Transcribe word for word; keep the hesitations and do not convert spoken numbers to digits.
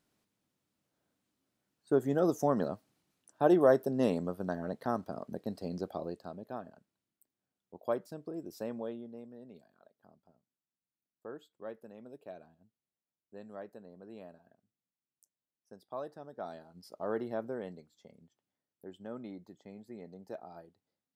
So if you know the formula, how do you write the name of an ionic compound that contains a polyatomic ion? Well, quite simply, the same way you name any ionic compound. First, write the name of the cation, then write the name of the anion. Since polyatomic ions already have their endings changed, there's no need to change the ending to "ide"